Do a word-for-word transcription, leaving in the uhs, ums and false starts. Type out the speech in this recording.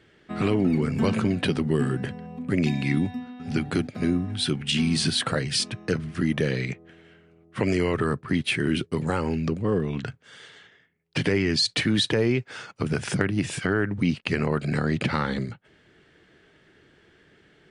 Hello and welcome to The Word, bringing you the good news of Jesus Christ every day from the order of preachers around the world. Today is Tuesday of the thirty-third week in Ordinary Time.